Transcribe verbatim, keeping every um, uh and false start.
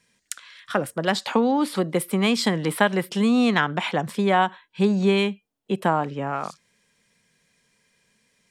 خلص بلشت حوس، والديستينيشن اللي صار لي سنين عم بحلم فيها هي إيطاليا.